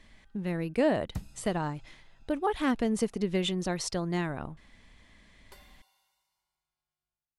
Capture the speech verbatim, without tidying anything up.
"Very good," said I. "But what happens if the divisions are still narrow?"